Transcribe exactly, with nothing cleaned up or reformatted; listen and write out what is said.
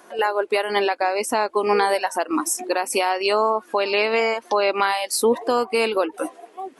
La golpearon en la cabeza con una de las armas. Gracias a Dios fue leve, fue más el susto que el golpe.